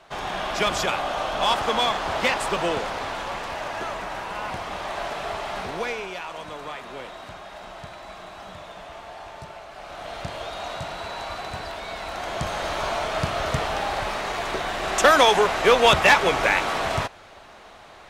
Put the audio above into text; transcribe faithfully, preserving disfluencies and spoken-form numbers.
Jump shot. Off the mark. Gets the board. Way out on the right wing. Turnover. He'll want that one back.